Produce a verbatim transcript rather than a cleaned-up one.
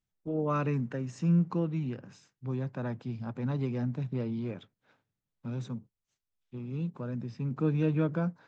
Cuarenta y cinco días voy a estar aquí. Apenas llegué antes de ayer. Entonces son, sí, cuarenta y cinco días yo acá.